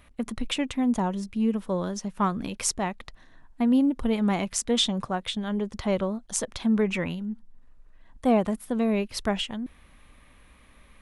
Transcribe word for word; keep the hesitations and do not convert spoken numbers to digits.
If the picture turns out as beautiful as I fondly expect, I mean to put it in my exhibition collection under the title, A September Dream. There, that's the very expression.